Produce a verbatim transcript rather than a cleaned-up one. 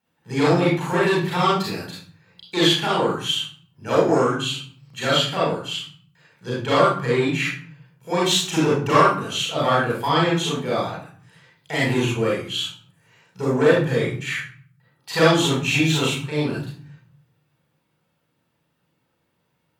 The only printed content is colors, no words, just colors. The dark page points to the darkness of our defiance of God and his ways. The red page tells of Jesus' payment